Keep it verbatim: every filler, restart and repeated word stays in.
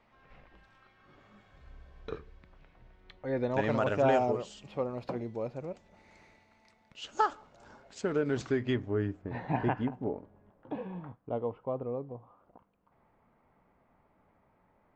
Oye, tenemos que negociar sobre nuestro equipo de server. Sobre nuestro equipo, dice. ¿Qué equipo? Black Ops cuatro, loco.